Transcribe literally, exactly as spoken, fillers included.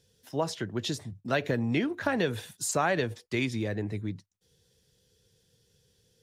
Flustered, which is like a new kind of side of Daisy I didn't think we'd